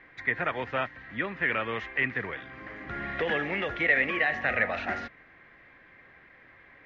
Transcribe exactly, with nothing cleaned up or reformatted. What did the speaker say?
que Zaragoza y once grados en Teruel. Todo el mundo quiere venir a estas rebajas.